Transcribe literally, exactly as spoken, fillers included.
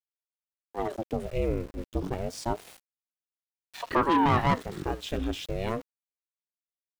אנחנו טובעים מתוך האסף, קרי מערך אחד של השנייה,